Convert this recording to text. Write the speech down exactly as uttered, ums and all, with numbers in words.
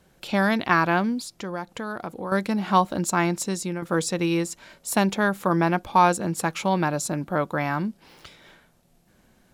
Karen Adams, Director of Oregon Health and Sciences University's Center for Menopause and Sexual Medicine program.